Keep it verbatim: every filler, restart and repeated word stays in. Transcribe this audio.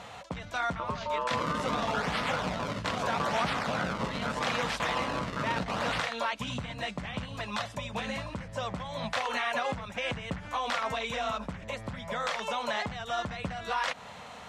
Third on, get slow. Stop walking, still spinning. Back looking like he in the game and must be winning. To room four ninety, I'm headed on my way up. It's three girls on the elevator like